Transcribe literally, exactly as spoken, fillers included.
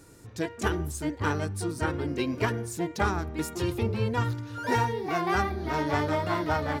Tanzen alle zusammen den ganzen Tag bis tief in die Nacht. La la la la la la la la.